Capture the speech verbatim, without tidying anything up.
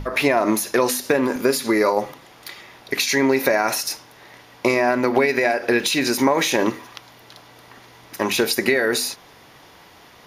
R P Ms, it'll spin this wheel extremely fast, and the way that it achieves its motion and shifts the gears